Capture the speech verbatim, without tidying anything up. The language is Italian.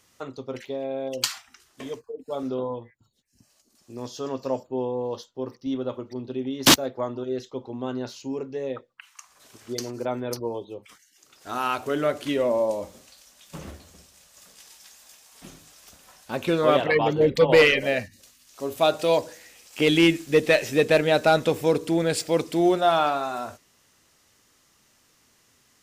tanto perché io poi quando non sono troppo sportivo da quel punto di vista e quando esco con mani assurde viene un gran nervoso. Ah, quello anch'io. Anche io non Poi la alla prendo base del molto torto. bene. Col fatto che lì dete- si determina tanto fortuna e sfortuna.